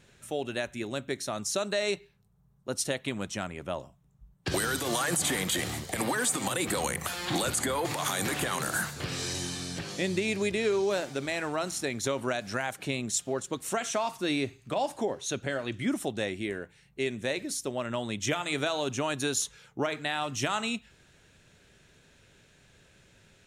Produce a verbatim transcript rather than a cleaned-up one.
folded at the Olympics on Sunday. Let's check in with Johnny Avello. Where are the lines changing and where's the money going? Let's go behind the counter. Indeed we do. The man who runs things over at DraftKings Sportsbook, fresh off the golf course, apparently. Beautiful day here in Vegas. The one and only Johnny Avello joins us right now. Johnny,